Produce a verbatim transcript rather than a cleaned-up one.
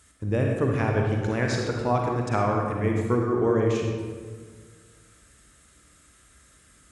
And then from habit he glanced at the clock in the tower and made further oration.